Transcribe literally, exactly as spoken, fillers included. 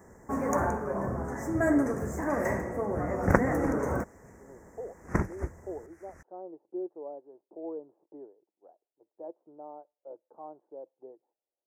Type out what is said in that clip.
신 받는 것도 싫어해, 무서워해. 근데 poor. He's poor. He's not trying to spiritualize as poor in spirit, right? But that's not a concept that